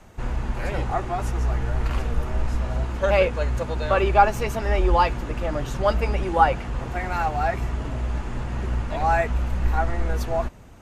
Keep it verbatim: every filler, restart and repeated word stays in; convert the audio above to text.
Damn. Our bus was like right there. So. Perfect, hey, like a couple down. Buddy, you gotta say something that you like to the camera. Just one thing that you like. One thing that I like? I like having this walk.